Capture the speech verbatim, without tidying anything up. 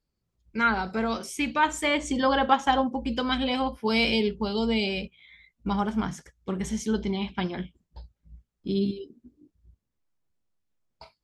Nada, pero sí pasé, sí logré pasar un poquito más lejos, fue el juego de Majora's Mask, porque ese sí lo tenía en español. Y